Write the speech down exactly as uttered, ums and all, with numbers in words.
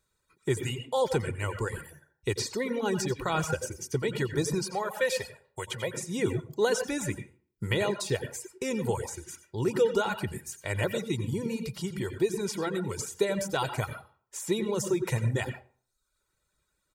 is the ultimate no-brainer. It streamlines your processes to make your business more efficient, which makes you less busy. Mail checks, invoices, legal documents, and everything you need to keep your business running with Stamps dot com. Seamlessly connect.